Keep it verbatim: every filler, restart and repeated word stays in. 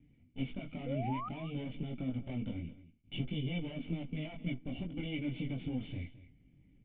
इसका कारण है काम वासना का रूपांतरण, क्योंकि ये वासना अपने आप में बहुत बड़ी एनर्जी का सोर्स है।